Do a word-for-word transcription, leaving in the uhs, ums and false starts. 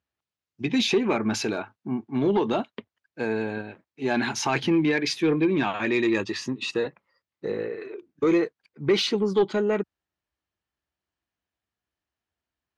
Bir de şey var mesela M Muğla'da, eee, yani, ha sakin bir yer istiyorum dedin ya, aileyle geleceksin, işte, eee, böyle beş yıldızlı oteller